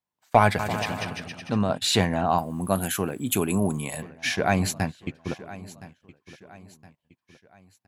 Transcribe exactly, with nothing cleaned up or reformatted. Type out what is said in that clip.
发展的成长。那么显然啊，我们刚才说了，一九零五年是爱因斯坦提出的。